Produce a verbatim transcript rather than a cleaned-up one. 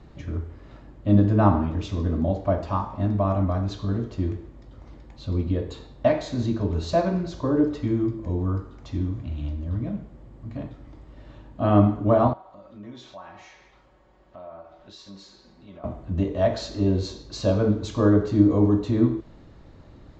True. In the denominator, so we're going to multiply top and bottom by the square root of two. So we get x is equal to seven square root of two over two, and there we go. Okay. Um, well, newsflash, uh, since, you know, the x is seven square root of two over two,